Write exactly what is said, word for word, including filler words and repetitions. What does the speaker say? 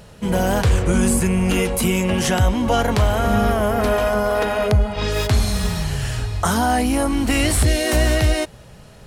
Өзіңе тең жан бар ма? Айым десе